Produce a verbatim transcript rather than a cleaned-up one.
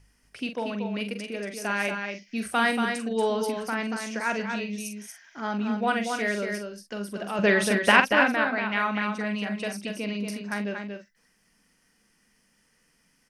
people, when you make it to the other side, you find the tools, you find the strategies, um, you want to share those those with others. So that's where I'm at right now in my journey. I'm just beginning to kind of